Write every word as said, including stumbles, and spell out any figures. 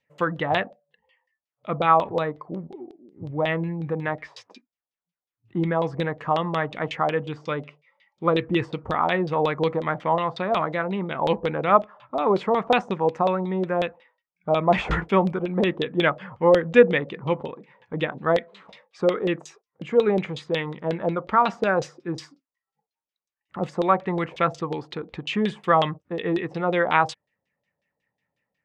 forget about like w- when the next email is gonna come. I I try to just like let it be a surprise. I'll like look at my phone. I'll say, oh, I got an email. Open it up. Oh, it's from a festival telling me that uh, my short film didn't make it, you know, or did make it, hopefully, again, right? So it's it's really interesting. And, and the process is of selecting which festivals to, to choose from. It, it's another aspect